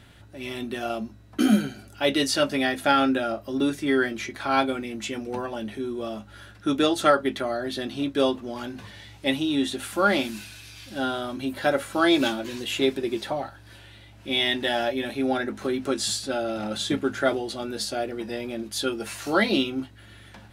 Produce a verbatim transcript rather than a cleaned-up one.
And um, I did something. I found a, a luthier in Chicago named Jim Worland who uh, who builds harp guitars, and he built one, and he used a frame. Um, he cut a frame out in the shape of the guitar, and uh, you know, he wanted to put he puts uh, super trebles on this side, and everything, and so the frame